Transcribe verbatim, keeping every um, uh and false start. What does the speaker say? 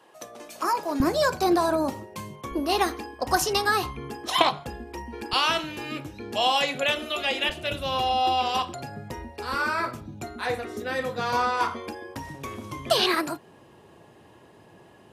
あんこ何やってんだろう。デラ、お越し願い。はっ、あん、ボーイフレンドがいらしてるぞー。あー、挨拶しないのか。デラの